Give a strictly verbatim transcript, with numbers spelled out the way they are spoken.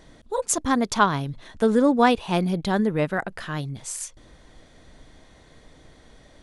Once upon a time, the little white hen had done the river a kindness.